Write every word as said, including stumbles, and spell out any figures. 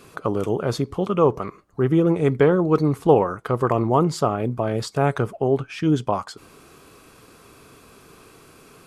a little as he pulled it open, revealing a bare wooden floor covered on one side by a stack of old shoes boxes.